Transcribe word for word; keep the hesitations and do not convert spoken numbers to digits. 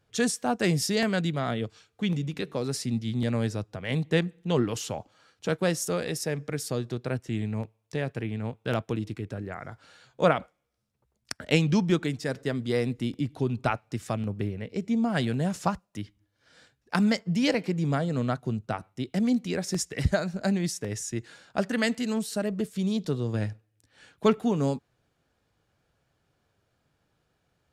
C'è stata insieme a Di Maio. Quindi di che cosa si indignano esattamente? Non lo so. Cioè questo è sempre il solito trattino, teatrino della politica italiana. Ora, è indubbio che in certi ambienti i contatti fanno bene e Di Maio ne ha fatti. A me, dire che Di Maio non ha contatti è mentire a, se ste- a noi stessi, altrimenti non sarebbe finito dov'è. Qualcuno